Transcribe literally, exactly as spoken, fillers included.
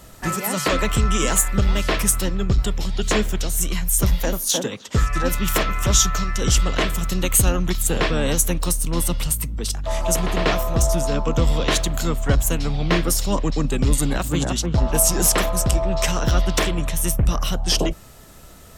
Du willst nach Burger King, geh erstmal Mc's. Deine Mutter braucht eine Hilfe, dass sie ernsthaft im Wert steckt. Du nennst mich Pfandflasche, konnte ich mal einfach den Deck sein und blick selber. Er ist ein kostenloser Plastikbecher. Das mit den Nerven hast du selber doch auch echt im Griff. Rap seine Homie was vor und, und der nur so nervig. Das hier ist Kochens gegen Karate-Training. Kassierst ein paar harte Schläge.